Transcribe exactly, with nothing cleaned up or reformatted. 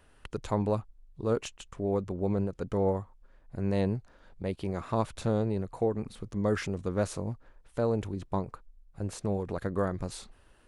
the tumbler, lurched toward the woman at the door, and then, making a half-turn in accordance with the motion of the vessel, fell into his bunk and snored like a grampus.